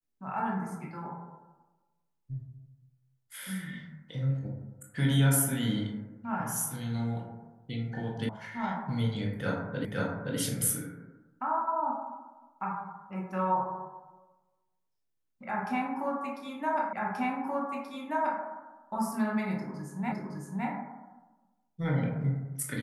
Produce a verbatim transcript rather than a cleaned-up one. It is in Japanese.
はあるんですけど、うん、え、なんか作りやすいおすはすめの健康的い、はい。メニューってあったり、ってあったりします？ああ、あ、えっと、いや、健康的な、いや、健康的なおすすめのメニューってことですね。ってことですね。はい。作り